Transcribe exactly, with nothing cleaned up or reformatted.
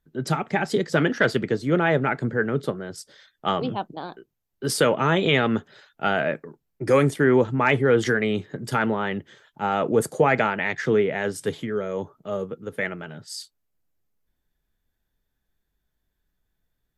the top Cassia, because I'm interested because you and I have not compared notes on this. Um, we have not. So I am uh, going through my hero's journey timeline uh, with Qui-Gon actually as the hero of the Phantom Menace.